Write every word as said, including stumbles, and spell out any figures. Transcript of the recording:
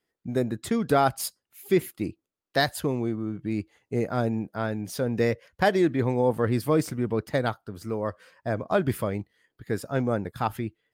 And then the two dots, fifty. That's when we will be on, on Sunday. Paddy will be hungover. His voice will be about ten octaves lower. Um, I'll be fine because I'm on the coffee.